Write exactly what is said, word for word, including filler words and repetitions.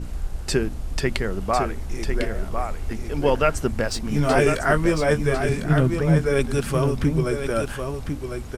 to take care of the body. To take exactly. care of the body. Exactly. Well, that's the best meat. You know, I, I realize that. I realize that it's good for other people like that. For other people like that.